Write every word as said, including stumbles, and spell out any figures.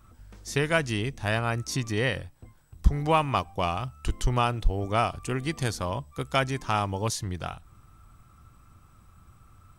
세 가지 다양한 치즈에 풍부한 맛과 두툼한 도우가 쫄깃해서 끝까지 다 먹었습니다.